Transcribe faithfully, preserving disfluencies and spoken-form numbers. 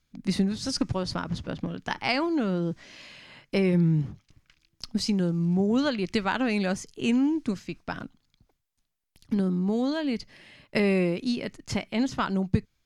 hvis vi nu så skal prøve at svare på spørgsmålet, der er jo noget, øhm, sige noget moderligt, det var der jo egentlig også, inden du fik barn. Noget moderligt øh, i at tage ansvar, nogle